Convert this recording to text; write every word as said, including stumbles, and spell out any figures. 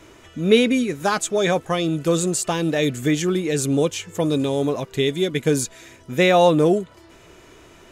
Maybe that's why her Prime doesn't stand out visually as much from the normal Octavia, because they all know